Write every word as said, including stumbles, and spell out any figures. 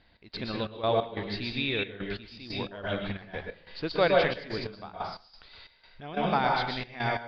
it's going to look well with your T V or your P C wherever you connect it. So let's go ahead and check and see what's in the box. Now in the box, you're going to have